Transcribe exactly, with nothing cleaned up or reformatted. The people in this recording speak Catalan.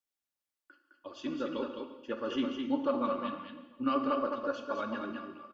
Al cim de tot s'hi afegí, molt tardanament, una altra petita espadanya danyada.